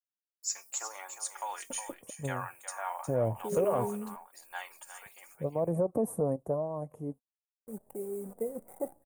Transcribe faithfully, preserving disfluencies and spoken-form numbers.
Saint Killian's College, Garron Tower, Northern Ireland, is named for him. Memória de uma pessoa, então aqui. Entendi.